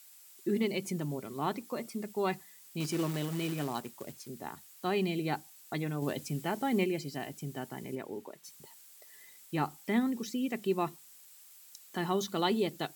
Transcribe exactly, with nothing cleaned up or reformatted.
yhden etsintämuodon laatikkoetsintäkoe, niin silloin meillä on neljä laatikkoetsintää, tai neljä ajoneuvoetsintää, tai neljä sisäetsintää, tai neljä ulkoetsintää. Ja tämä on niin kuin siitä kiva, tai hauska laji, että